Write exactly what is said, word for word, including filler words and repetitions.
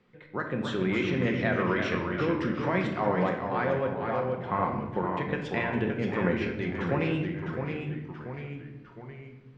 reconciliation and adoration. Go to Christ Our Life Iowa dot com for tickets and information. twenty twenty